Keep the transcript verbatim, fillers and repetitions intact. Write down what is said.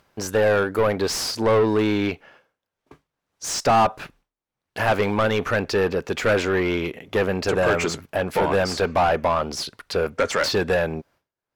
they're going to slowly stop having money printed at the Treasury given to, to them and for bonds. them to buy bonds to that's right. to then